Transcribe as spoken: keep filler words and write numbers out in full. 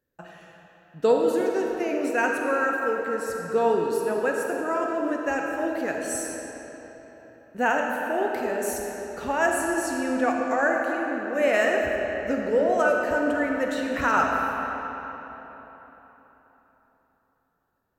Those are the things, that's where our focus goes. Now, what's the problem with that focus? That focus causes you to argue with the goal outcome dream that you have.